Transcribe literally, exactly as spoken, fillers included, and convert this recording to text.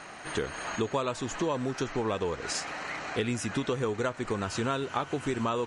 lo cual asustó a muchos pobladores. El Instituto Geográfico Nacional ha confirmado